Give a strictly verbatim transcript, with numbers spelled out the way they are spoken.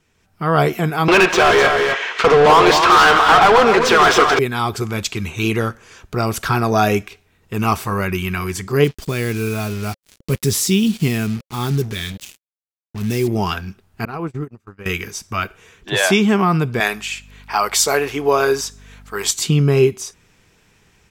All right, and I'm going to tell you, for the longest time, I, I wouldn't consider myself to be an Alex Ovechkin hater, but I was kind of like, enough already. You know, he's a great player, da da da da. But to see him on the bench when they won, and I was rooting for Vegas, but to yeah. see him on the bench, how excited he was for his teammates,